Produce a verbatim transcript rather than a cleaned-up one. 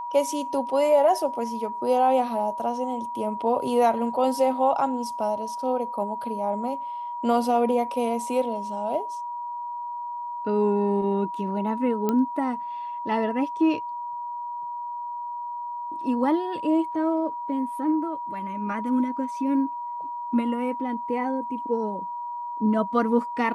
Que si tú pudieras o pues si yo pudiera viajar atrás en el tiempo y darle un consejo a mis padres sobre cómo criarme, no sabría qué decirles, ¿sabes? Oh, qué buena pregunta. La verdad es que igual he estado pensando, bueno, en más de una ocasión me lo he planteado tipo, no por buscar